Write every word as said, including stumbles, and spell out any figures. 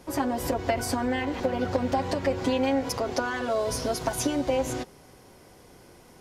A nuestro personal por el contacto que tienen con todos los, los pacientes.